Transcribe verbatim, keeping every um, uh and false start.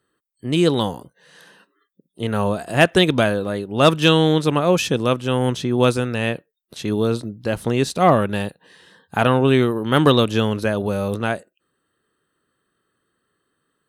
Nia Long. You know, I had to think about it. Like, Love Jones, I'm like, oh shit, Love Jones, she wasn't that. She was definitely a star in that. I don't really remember Love Jones that well. It's not.